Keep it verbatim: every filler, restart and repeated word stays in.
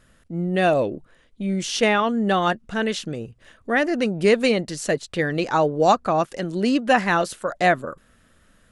No, you shall not punish me. Rather than give in to such tyranny, I'll walk off and leave the house forever."